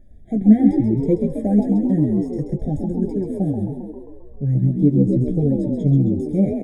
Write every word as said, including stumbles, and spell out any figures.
had Manton taken frightened earnest at the possibility of fire, or had he given some ploy to Jamie's care?